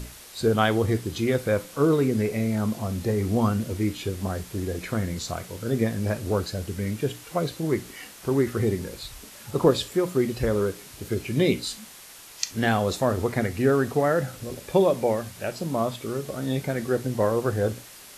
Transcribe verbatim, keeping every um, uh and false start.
So then I will hit the G F F early in the A M on day one of each of my three-day training cycles. And again, that works out to being just twice per week, per week for hitting this. Of course, feel free to tailor it to fit your needs. Now, as far as what kind of gear required, well, a pull-up bar, that's a must, or any kind of gripping bar overhead.